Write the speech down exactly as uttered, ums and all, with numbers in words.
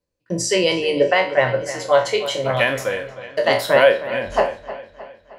You can see Annie in the background, but this is my teaching line. I can see it. The background. Looks great, yeah.